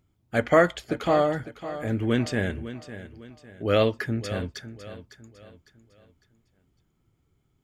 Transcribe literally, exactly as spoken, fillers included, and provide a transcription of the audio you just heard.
I parked the car and went in, well content.